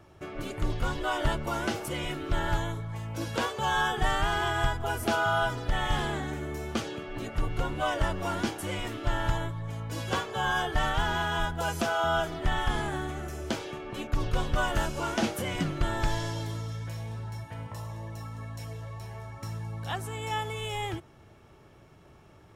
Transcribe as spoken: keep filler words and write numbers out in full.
Nikukongola kwa mtima, kukongola kwa zona. Nikukongola kwa mtima, kukongola kwa zona. Nikukongola kwa mtima. Kazi yali